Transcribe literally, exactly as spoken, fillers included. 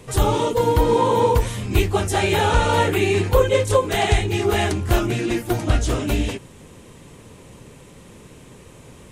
tobu, niko tayari unitume niwe mkamilifu machoni